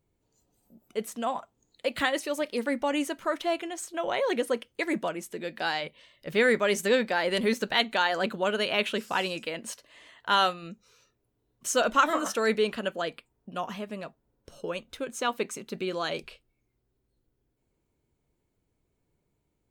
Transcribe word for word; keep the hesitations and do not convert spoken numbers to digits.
it's not, it kind of feels like everybody's a protagonist in a way. Like, it's like, everybody's the good guy. If everybody's the good guy, then who's the bad guy? Like, what are they actually fighting against? Um, so apart from the story being kind of, like, not having a point to itself, except to be, like,